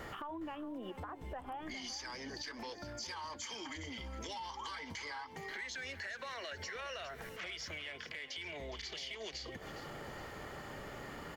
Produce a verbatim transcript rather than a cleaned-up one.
好安逸，巴适很。你下音的节目加醋味，我爱听。可以声音太棒了，绝了！可以声音改节目，自习无耻。